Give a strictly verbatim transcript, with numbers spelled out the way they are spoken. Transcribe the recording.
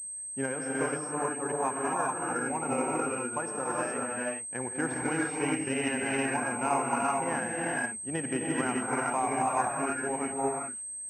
You know, thirty, forty, thirty-five hundred, one of those placed the other day, and with your swing speed being at one oh nine, one ten, you need to be around twenty-five hundred, twenty-four hundred.